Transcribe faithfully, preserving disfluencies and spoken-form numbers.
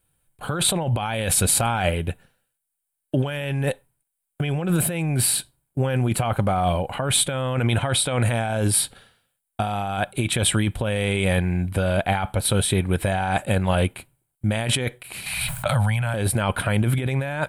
personal bias aside, when, I mean, one of the things when we talk about Hearthstone, I mean, Hearthstone has uh, H S Replay and the app associated with that. And like Magic Arena is now kind of getting that.